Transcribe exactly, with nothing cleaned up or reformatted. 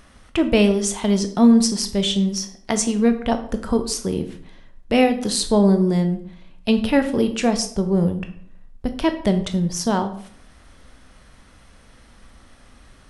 Doctor Bayliss had his own suspicions as he ripped up the coat sleeve, bared the swollen limb, and carefully dressed the wound, but kept them to himself.